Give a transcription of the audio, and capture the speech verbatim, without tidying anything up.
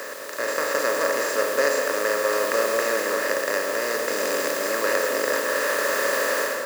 What is the best and memorable meal you had and where did you have it?